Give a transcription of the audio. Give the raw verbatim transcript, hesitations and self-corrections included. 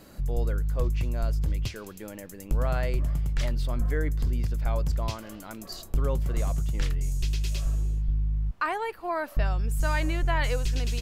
They're coaching us to make sure we're doing everything right, and so I'm very pleased of how it's gone, and I'm thrilled for the opportunity. I like horror films, so I knew that it was going to be